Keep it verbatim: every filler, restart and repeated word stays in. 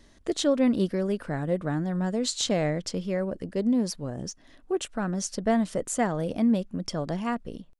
The children eagerly crowded round their mother's chair to hear what the good news was, which promised to benefit Sally and make Matilda happy.